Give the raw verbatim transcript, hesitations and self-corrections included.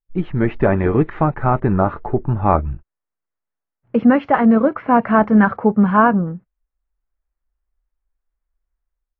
Ich möchte eine Rückfahrkarte nach Kopenhagen. Ich möchte eine Rückfahrkarte nach Kopenhagen.